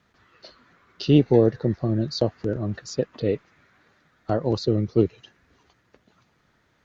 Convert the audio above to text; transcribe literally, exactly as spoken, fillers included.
Keyboard component software on cassette tape are also included.